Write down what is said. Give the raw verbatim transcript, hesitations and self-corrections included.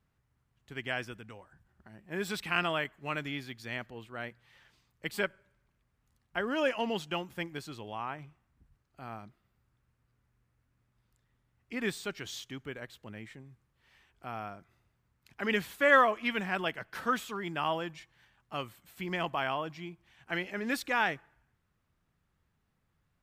to the guys at the door, right? And this is kind of like one of these examples, right? Except I really almost don't think this is a lie. Uh, it is such a stupid explanation. Uh, I mean, if Pharaoh even had like a cursory knowledge of female biology, I mean, I mean, this guy,